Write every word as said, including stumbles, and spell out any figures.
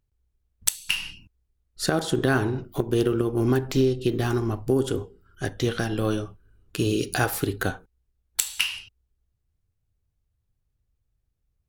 South Sudan obedo lobo ma tye ki dano maboco atika loyo ki Afrika.